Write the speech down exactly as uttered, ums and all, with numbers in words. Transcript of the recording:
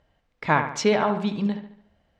karakterafvigende